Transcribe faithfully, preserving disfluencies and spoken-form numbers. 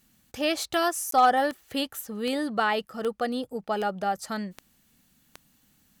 यथेष्ट सरल fix wheel बाइकहरू पनि उपलब्ध छन्।